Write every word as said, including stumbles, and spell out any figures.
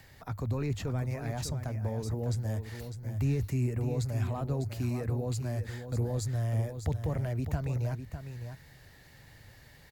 ako doliečovanie a ja som tak bol rôzne diety, rôzne hladovky, rôzne, rôzne podporné vitamíny.